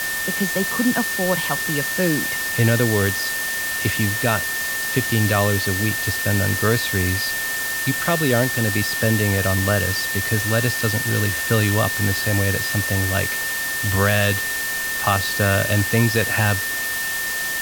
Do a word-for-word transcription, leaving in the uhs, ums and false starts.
because they couldn't afford healthier food. In other words, if you've got fifteen dollars a week to spend on groceries, you probably aren't going to be spending it on lettuce because lettuce doesn't really fill you up in the same way that something like bread, pasta, and things that have